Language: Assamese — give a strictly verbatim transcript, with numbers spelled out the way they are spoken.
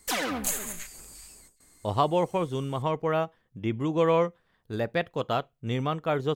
অহা বৰ্ষৰ জুন মাহৰ পৰা ডিব্ৰুগড়ৰ লেপেটকটাত নিৰ্মাণ কাৰ্য